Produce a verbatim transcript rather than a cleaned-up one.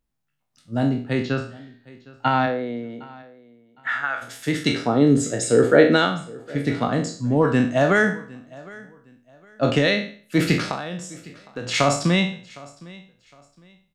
Landing pages. I have fifty clients I serve right now. fifty clients, more than ever. Okay, fifty clients that trust me.